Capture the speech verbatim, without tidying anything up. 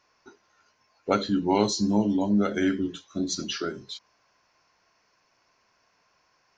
But he was no longer able to concentrate.